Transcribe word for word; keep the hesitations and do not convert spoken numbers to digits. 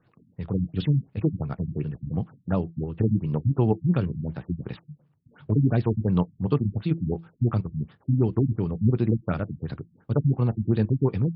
えー、これ、吉見恵子さんが演じているんですけれども、ラオウをテレビ人の奮闘をコミカルに描いた新作です。オレギ大捜査線の元杉克之を総監督に、水曜同時表の名物ディレクターらと制作。私もこの夏、偶然東京 エムエス